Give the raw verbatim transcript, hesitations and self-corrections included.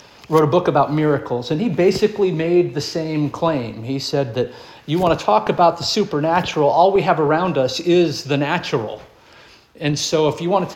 wrote a book about miracles, and he basically made the same claim. He said that you want to talk about the supernatural, all we have around us is the natural. And so if you want to